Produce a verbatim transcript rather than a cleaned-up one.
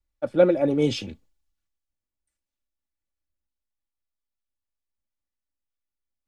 افلام الانيميشن.